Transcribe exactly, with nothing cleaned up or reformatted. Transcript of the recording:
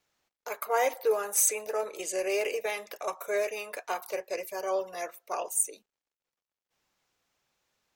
Acquired Duane syndrome is a rare event occurring after peripheral nerve palsy.